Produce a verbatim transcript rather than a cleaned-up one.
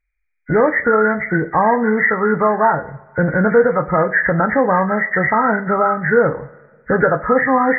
Your experience the all-new Cerebral Way, an innovative approach to mental wellness designed around you. You'll get a personalized